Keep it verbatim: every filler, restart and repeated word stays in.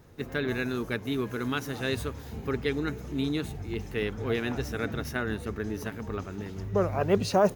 Está el verano educativo, pero más allá de eso, porque algunos niños este, obviamente se retrasaron en su aprendizaje por la pandemia. Bueno, ANEP ya